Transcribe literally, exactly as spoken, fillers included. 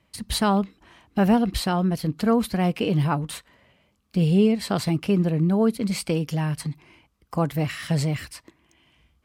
De psalm, maar wel een psalm met een troostrijke inhoud. De Heer zal zijn kinderen nooit in de steek laten, kortweg gezegd.